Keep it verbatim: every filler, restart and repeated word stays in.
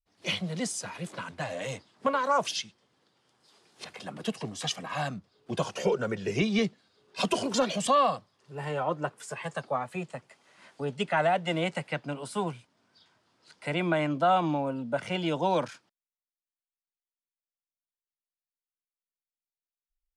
احنا لسه عرفنا عندها ايه؟ ما نعرفش. لكن لما تدخل المستشفى العام وتاخد حقنه من اللي هي هتخرج زي الحصان. لا هيقعد لك في صحتك وعافيتك ويديك على قد نيتك يا ابن الاصول. الكريم ما ينضم والبخيل يغور.